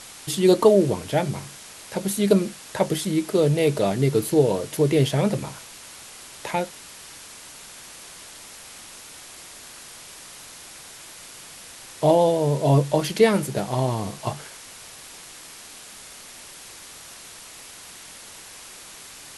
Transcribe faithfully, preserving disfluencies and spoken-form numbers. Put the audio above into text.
是一个购物网站嘛，它不是一个它不是一个那个那个做做电商的嘛，它哦哦哦是这样子的哦哦